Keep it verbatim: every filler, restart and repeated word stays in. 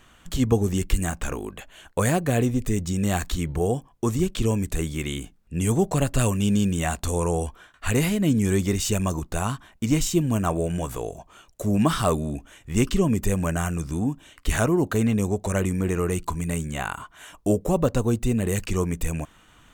Kimbo gũthiĩ Kenyatta Road. Oya ngari thitĩnji-inĩ ya Kimbo, ũthiĩ kilomita igĩrĩ. Nĩ ũgũkora taũni nini ya Toro, harĩa hena inyuĩro igĩrĩ cia maguta, iria ciĩ mwena wa ũmotho. Kuma hau, thiĩ kilomita ĩmwe na nuthu, kĩharũrũka-inĩ nĩ ũgũkora riumĩrĩro rĩa ikũmi na inya. Ũkwambata gwa itĩna rĩa kilomita ĩmwe.